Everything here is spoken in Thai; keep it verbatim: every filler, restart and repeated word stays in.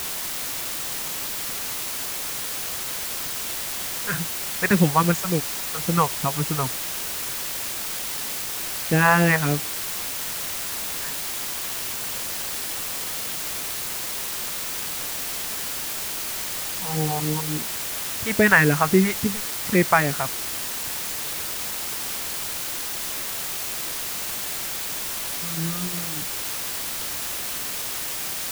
ไม่แต่ผมว่ามันสนุกมันสนุกครับมันสนุกใช่ครับอ๋อพี่ไปไหนเหรอครับที่พี่ที่พี่เคยไปอะครับอืม